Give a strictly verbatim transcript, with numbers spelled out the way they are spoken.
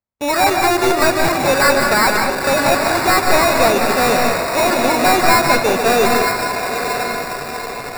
पूरन देवी मंदिर गेलाक बाद पहिले पूजा कयल जाइत छै, फेर घूमल जा सकैत अछि।